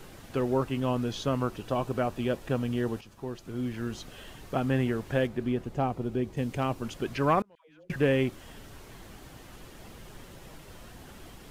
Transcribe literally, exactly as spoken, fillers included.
they're working on this summer to talk about the upcoming year, which, of course, the Hoosiers, by many, are pegged to be at the top of the Big Ten Conference. But Geronimo yesterday